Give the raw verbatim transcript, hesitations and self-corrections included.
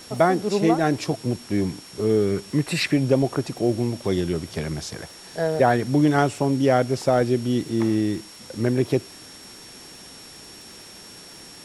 Nasıl ben durumlar? Şeyden çok mutluyum. Ee, müthiş bir demokratik olgunlukla geliyor bir kere mesele. Evet. Yani bugün en son bir yerde sadece bir e, memleket